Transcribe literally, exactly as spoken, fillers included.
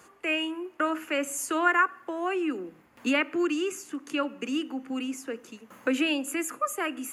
tem professor apoio. E é por isso que eu brigo por isso aqui. Ô, gente, vocês conseguem